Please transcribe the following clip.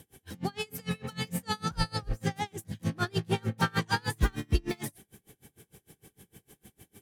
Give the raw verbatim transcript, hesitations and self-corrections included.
Why is everybody so obsessed? Money can't buy us happiness.